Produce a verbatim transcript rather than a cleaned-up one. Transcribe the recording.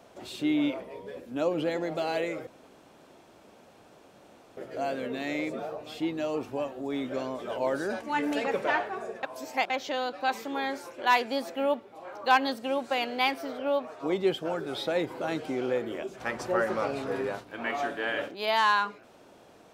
She knows everybody by their name. She knows what we're going to order. One mega taco. Special customers like this group, Garner's group and Nancy's group. We just wanted to say thank you, Lydia. Thanks very much, Lydia. And make sure Dad. Yeah.